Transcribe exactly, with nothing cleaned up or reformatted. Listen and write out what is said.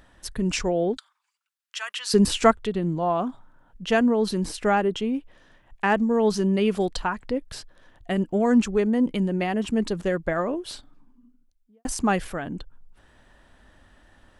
It's controlled. Judges instructed in law, generals in strategy, admirals in naval tactics, and orange women in the management of their barrows? Yes, my friend.